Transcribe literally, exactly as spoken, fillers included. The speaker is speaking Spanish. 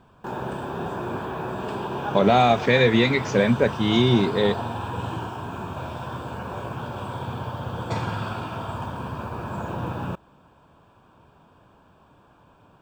Hola, Fede, bien, excelente. Aquí, eh,